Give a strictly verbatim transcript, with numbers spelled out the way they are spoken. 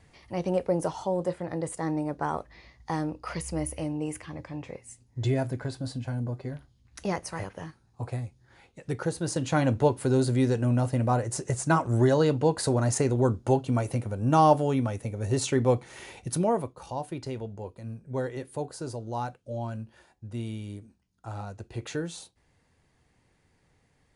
And I think it brings a whole different understanding about um, Christmas in these kind of countries. Do you have the Christmas in China book here? Yeah, it's right up there. Okay. The Christmas in China book, for those of you that know nothing about it, it's, it's not really a book. So when I say the word book, you might think of a novel, you might think of a history book. It's more of a coffee table book, and where it focuses a lot on the, uh, the pictures.